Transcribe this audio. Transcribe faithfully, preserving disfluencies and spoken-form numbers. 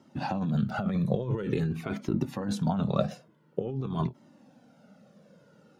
Helman, having already infected the first monolith, all the monoliths